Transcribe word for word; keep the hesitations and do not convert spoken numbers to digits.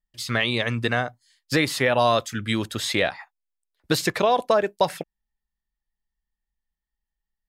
الاجتماعية عندنا زي السيارات والبيوت والسياحة. بس تكرار طاري الطفرة